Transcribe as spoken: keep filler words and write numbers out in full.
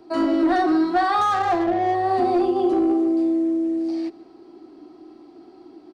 on my mind.